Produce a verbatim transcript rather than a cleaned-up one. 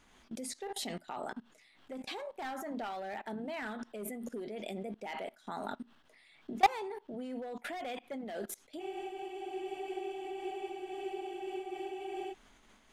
description column. The ten thousand dollars amount is included in the debit column. Then we will credit the notes paid.